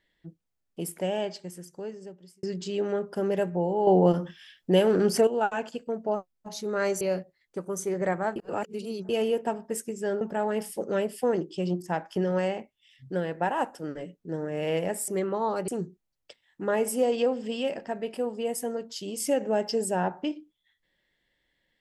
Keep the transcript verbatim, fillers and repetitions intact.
estética, essas coisas, eu preciso de uma câmera boa, né? Um um celular que comporte mais, eh, que eu consiga gravar vídeo. E aí eu estava pesquisando para um iPhone, um iPhone, que a gente sabe que não é, não é barato, né? Não é assim, memória, sim. Mas e aí eu vi, acabei que eu vi essa notícia do WhatsApp